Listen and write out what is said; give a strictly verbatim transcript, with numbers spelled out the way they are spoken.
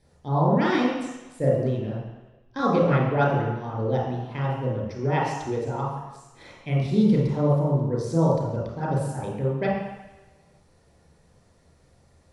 "All right," said Lena. "I'll get my brother-in-law to let me have them addressed to his office, and he can telephone the result of the plebiscite direct